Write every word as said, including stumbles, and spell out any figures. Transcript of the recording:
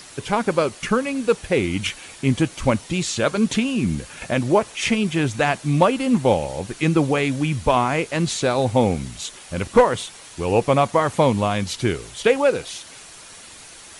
talk about turning the page into twenty seventeen and what changes that might involve in the way we buy and sell homes. And of course, we'll open up our phone lines too. Stay with us.